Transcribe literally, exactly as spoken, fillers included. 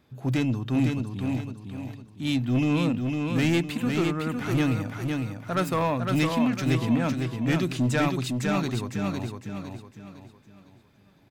고된 노동이거든요. 이 눈은, 눈은 뇌의 피로도를 반영해요. 반영해요. 따라서, 따라서 눈에 힘을 주게 되면 뇌도 긴장하고 집중하게 되거든요.